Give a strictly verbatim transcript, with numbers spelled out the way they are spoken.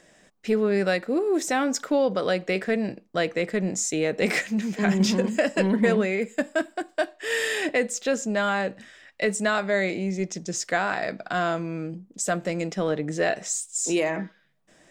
people would be like, ooh, sounds cool, but like they couldn't like they couldn't see it. They couldn't imagine mm-hmm. it, mm-hmm. really. It's just not it's not very easy to describe um, something until it exists. Yeah.